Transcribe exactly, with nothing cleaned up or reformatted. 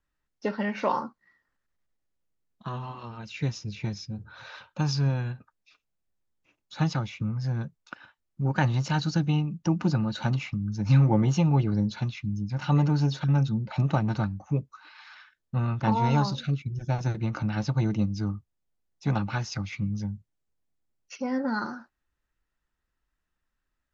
就很爽。啊，确实确实，但是穿小裙子，我感觉加州这边都不怎么穿裙子，因为我没见过有人穿裙子，就他们都是穿那种很短的短裤。嗯，感觉要是哦，穿裙子在这边，可能还是会有点热，就哪怕是小裙子。天呐，